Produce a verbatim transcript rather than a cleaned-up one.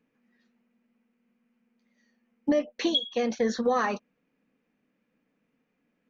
McPeak and his wife